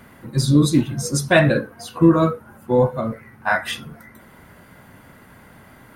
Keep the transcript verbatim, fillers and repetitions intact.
Association suspended Scudder for her action.